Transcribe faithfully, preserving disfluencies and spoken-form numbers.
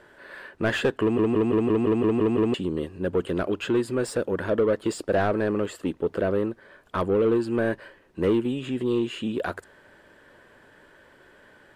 Naše tlumčími, neboť naučili jsme se odhadovati správné množství potravin a volili jsme nejvýživnější a